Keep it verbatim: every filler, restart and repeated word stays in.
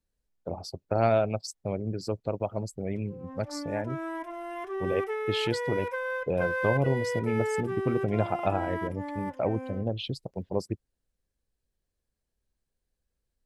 لو حسبتها نفس التمارين بالظبط، أربع خمس تمارين ماكس يعني. ولعبت الشيست ولعبت آه، ظهر ومسامير، بس ندي كل تمرينة حقها عادي يعني. ممكن في أول تمرينة للشيست أكون خلاص جبت